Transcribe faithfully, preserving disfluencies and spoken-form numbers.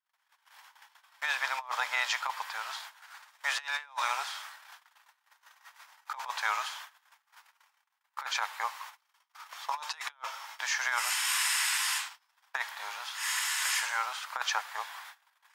yüz birim arda gauge'i kapatıyoruz. yüz elliyi alıyoruz. Kapatıyoruz. Kaçak yok. Sonra tekrar düşürüyoruz. Bekliyoruz. Düşürüyoruz. Kaçak yok.